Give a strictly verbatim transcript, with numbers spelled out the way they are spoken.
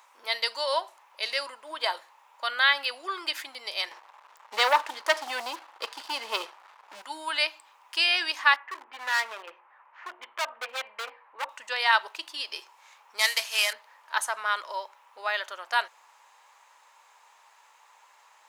ñande goo e lewru duuƴal ko naange wulnge findini en nde waktuji tati joni e kikiiɗe he duule keewi haa tuddi naange nge fuɗɗi toɓde hedde waktu joyaabo kikiiɗe ñande heen asaman o waylototo tan